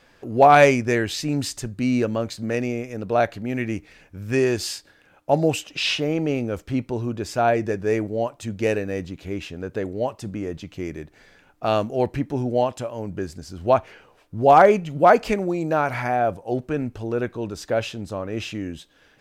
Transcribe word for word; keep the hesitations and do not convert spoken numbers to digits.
why there seems to be amongst many in the Black community this almost shaming of people who decide that they want to get an education, that they want to be educated, um, or people who want to own businesses. Why, why, why can we not have open political discussions on issues